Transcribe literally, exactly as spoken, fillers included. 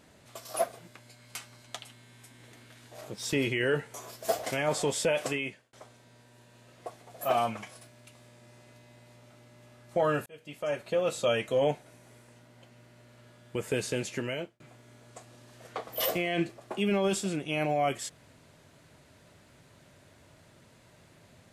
Let's see here. And I also set the um, four hundred fifty-five kilocycle with this instrument. And even though this is an analog,